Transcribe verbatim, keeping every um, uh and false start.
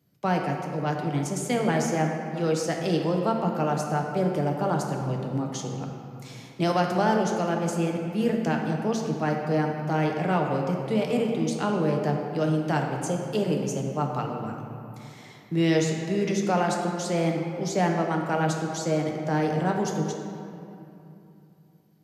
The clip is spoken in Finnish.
Paikat ovat yleensä sellaisia, joissa ei voi vapakalastaa pelkällä kalastonhoitomaksulla. Ne ovat vaelluskalavesien virta- ja koskipaikkoja tai rauhoitettuja erityisalueita, joihin tarvitset erillisen vapaluvan. Myös pyydyskalastukseen, usean vavan kalastukseen tai ravustukseen